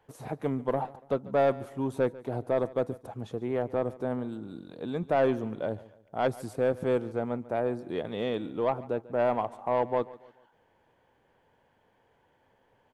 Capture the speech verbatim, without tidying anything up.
تتحكم براحتك بقى بفلوسك، هتعرف بقى تفتح مشاريع، هتعرف تعمل اللي انت عايزه من الاخر. عايز تسافر زي ما انت عايز، يعني ايه، لوحدك بقى مع اصحابك.